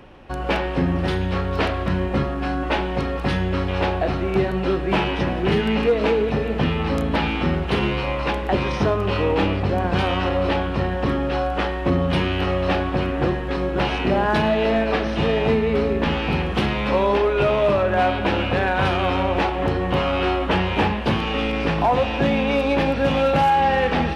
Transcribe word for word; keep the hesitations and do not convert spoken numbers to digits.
At the end of each weary day, as the sun goes down, look to the sky and say, oh Lord, I feel down. All the things in life